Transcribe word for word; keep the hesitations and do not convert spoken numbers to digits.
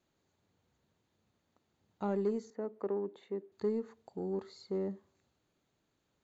алиса круче ты в курсе